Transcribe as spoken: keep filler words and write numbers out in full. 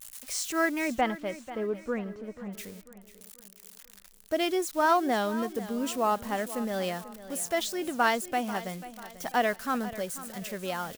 extraordinary benefits they would bring to the country. But it is well known that the bourgeois paterfamilias was specially devised by heaven to utter commonplaces and trivialities.